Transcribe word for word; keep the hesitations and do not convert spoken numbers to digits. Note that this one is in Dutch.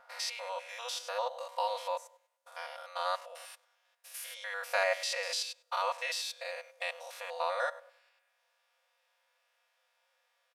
Zie je stel behalve een maand of vier, vijf, zes oud is en, en nog veel langer.